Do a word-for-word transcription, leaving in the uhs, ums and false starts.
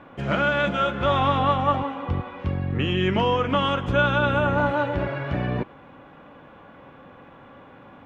Mi mornarte